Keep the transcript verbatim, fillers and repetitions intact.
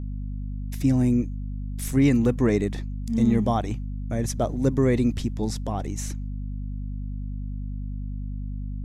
feeling free and liberated mm. in your body, right? It's about liberating people's bodies.